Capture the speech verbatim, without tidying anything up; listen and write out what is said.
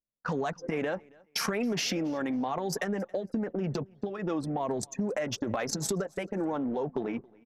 collect data, train machine learning models, and then ultimately deploy those models to edge devices so that they can run locally